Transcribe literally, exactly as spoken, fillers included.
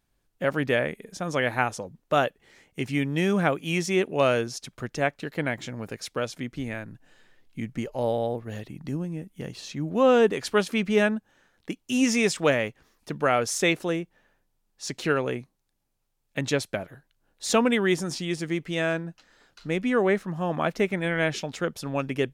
every day, it sounds like a hassle. But if you knew how easy it was to protect your connection with ExpressVPN, you'd be already doing it. Yes, you would. ExpressVPN, the easiest way to browse safely, securely, and just better. So many reasons to use a V P N. Maybe you're away from home. I've taken international trips and wanted to get